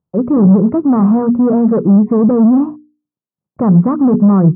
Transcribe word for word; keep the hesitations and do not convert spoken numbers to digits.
Hãy thử những cách mà Healthier gợi ý dưới đây nhé. Cảm giác mệt mỏi.